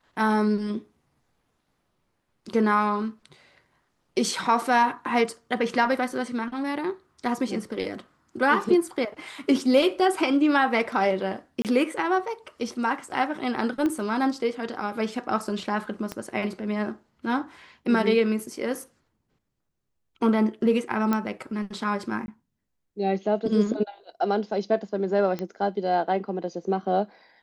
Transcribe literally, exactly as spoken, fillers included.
Ähm, genau. Ich hoffe halt, aber ich glaube, ich weiß, was ich machen werde. Du hast mich inspiriert. Du hast mich Okay. inspiriert. Ich leg das Handy mal weg heute. Ich leg's einfach weg. Ich mag es einfach in einem anderen Zimmer. Dann stehe ich heute auf, weil ich habe auch so einen Schlafrhythmus, was eigentlich bei mir, ne, immer Mhm. regelmäßig ist. Und dann lege ich es einfach mal weg und dann schaue ich mal. Ja, ich glaube, das ist so Mhm. eine, am Anfang, ich merke das bei mir selber, weil ich jetzt gerade wieder reinkomme, dass ich das mache.